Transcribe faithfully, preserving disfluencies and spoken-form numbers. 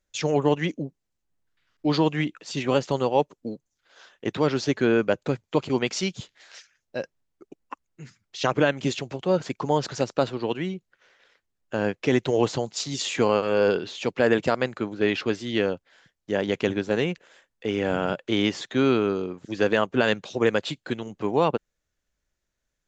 Aujourd'hui, où? Aujourd'hui, si je reste en Europe, où? Et toi, je sais que bah, toi, toi qui es au Mexique, euh, j'ai un peu la même question pour toi. C'est comment est-ce que ça se passe aujourd'hui? Euh, quel est ton ressenti sur, euh, sur Playa del Carmen que vous avez choisi euh, il y a, il y a quelques années? Et, euh, et est-ce que euh, vous avez un peu la même problématique que nous on peut voir?